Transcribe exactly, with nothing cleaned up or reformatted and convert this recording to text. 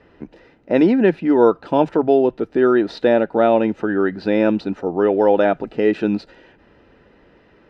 And even if you are comfortable with the theory of static routing for your exams and for real-world applications,